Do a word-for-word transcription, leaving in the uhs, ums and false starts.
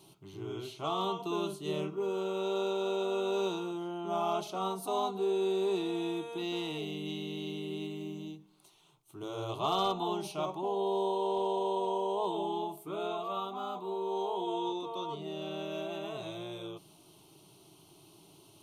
Je chante au ciel bleu la chanson du pays. Fleur à mon chapeau, fleur à ma boutonnière.